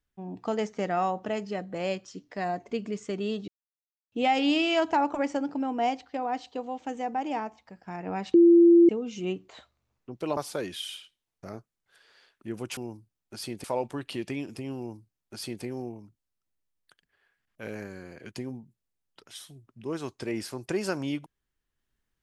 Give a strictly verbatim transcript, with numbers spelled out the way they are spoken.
colesterol, pré-diabética, triglicerídeos. E aí eu tava conversando com o meu médico e eu acho que eu vou fazer a bariátrica, cara. Eu acho que é o jeito. Não pela faça isso, tá? E eu vou te, assim, te falar o porquê. Tenho, tenho, assim, tenho, é, eu tenho dois ou três, são três amigos